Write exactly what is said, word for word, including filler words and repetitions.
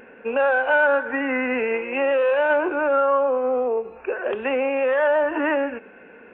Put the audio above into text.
نبي يدعوك ليجد